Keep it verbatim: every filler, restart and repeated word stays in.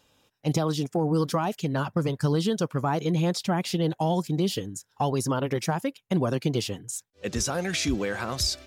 Intelligent four-wheel drive cannot prevent collisions or provide enhanced traction in all conditions. Always monitor traffic and weather conditions. At Designer Shoe Warehouse,